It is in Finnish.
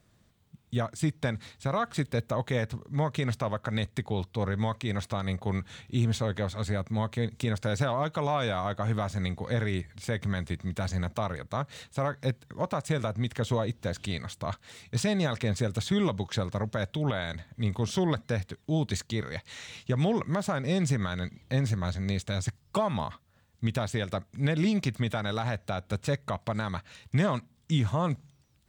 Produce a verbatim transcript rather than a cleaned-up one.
Ja sitten sä raksit, että okei, että mua kiinnostaa vaikka nettikulttuuri, mua kiinnostaa niin kuin ihmisoikeusasiat, mua kiinnostaa, ja se on aika laaja, aika hyvä se niin kuin eri segmentit, mitä siinä tarjotaan. Sä et, otat sieltä, että mitkä sua itseäsi kiinnostaa. Ja sen jälkeen sieltä syllabukselta rupeaa tuleen niin kuin sulle tehty uutiskirje. Ja mul, mä sain ensimmäinen, ensimmäisen niistä, ja se kama, mitä sieltä, ne linkit, mitä ne lähettää, että tsekkaappa nämä, ne on ihan